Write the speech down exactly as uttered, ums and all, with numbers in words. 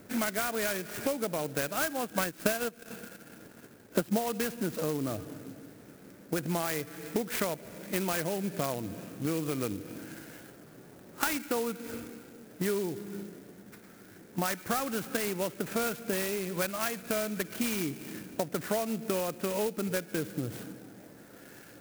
Gabriel spoke about that. I was myself a small business owner with my bookshop in my hometown, Würselen. I told you my proudest day was the first day when I turned the key of the front door to open that business.